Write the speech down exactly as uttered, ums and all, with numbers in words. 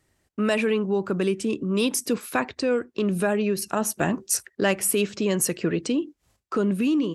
Measuring walkability needs to factor in various aspects like safety and security, convenience